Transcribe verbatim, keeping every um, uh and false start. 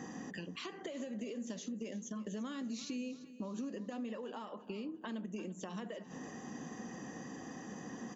حتى إذا بدي أنسى، شو بدي أنسى؟ إذا ما عندي شيء موجود قدامي لأقول آه أوكي أنا بدي أنسى، هذا